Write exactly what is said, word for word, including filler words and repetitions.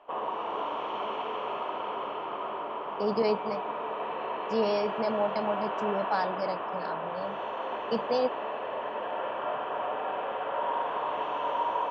ये जो इतने ये इतने मोटे मोटे चूहे पाल के रखे हैं आपने, इतने